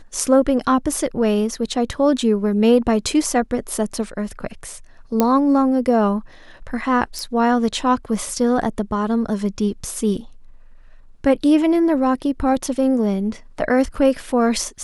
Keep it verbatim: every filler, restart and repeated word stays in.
sloping opposite ways, which I told you were made by two separate sets of earthquakes, long, long ago, perhaps while the chalk was still at the bottom of a deep sea. But even in the rocky parts of England, the earthquake force